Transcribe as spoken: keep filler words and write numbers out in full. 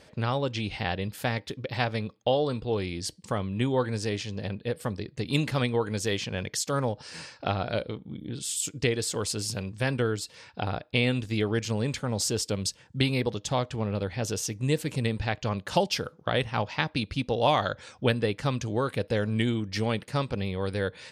technology had, in fact, having all employees from new organization and from the, the incoming organization and external uh, data sources and vendors uh, and the original internal systems being able to talk to one another has a significant impact on culture, right? How happy people are when they come to work at their new joint company or their